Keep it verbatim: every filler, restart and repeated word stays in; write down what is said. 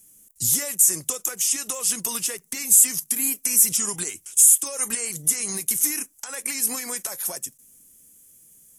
Ельцин, тот вообще должен получать пенсию в три тысячи рублей. сто рублей в день на кефир, а на клизму ему и так хватит.